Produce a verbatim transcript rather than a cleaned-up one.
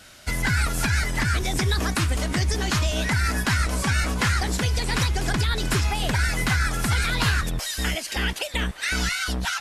Wenn der Sinn noch vertieft wird, dann wird's in euch stehen. Dann schwingt euch an Deck und kommt ja nicht zu spät. Und alle, alles klar, Kinder.